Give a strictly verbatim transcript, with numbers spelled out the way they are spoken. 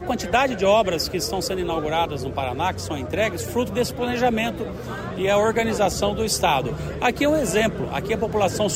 A quantidade de obras que estão sendo inauguradas no Paraná, que são entregues, fruto desse planejamento e a organização do Estado. Aqui é um exemplo, aqui a população